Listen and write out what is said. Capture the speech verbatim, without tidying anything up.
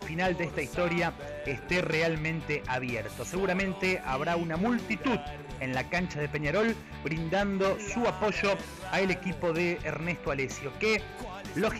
final de esta historia esté realmente abierto. Seguramente habrá una multitud en la cancha de Peñarol brindando su apoyo al equipo de Ernesto Alessio, que lógicamente